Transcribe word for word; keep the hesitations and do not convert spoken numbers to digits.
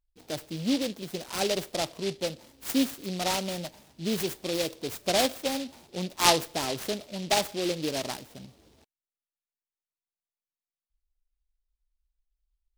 dass die Jugendlichen aller Sprachgruppen sich im Rahmen dieses Projektes treffen und austauschen, und das wollen wir erreichen.